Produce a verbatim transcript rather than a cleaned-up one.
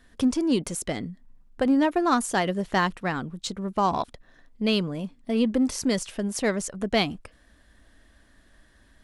continued to spin, but he never lost sight of the fact round which it revolved, namely, that he had been dismissed from the service of the bank.